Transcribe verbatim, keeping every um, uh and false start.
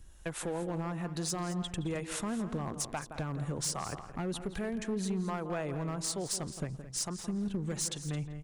Therefore, when I had designed to be a final glance back down the hillside, I was preparing to resume my way when I saw something, something that arrested me.